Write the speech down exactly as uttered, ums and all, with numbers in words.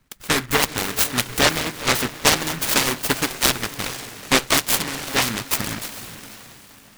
For decades, McDermott was a prominent scientific advocate for optimal thermal change.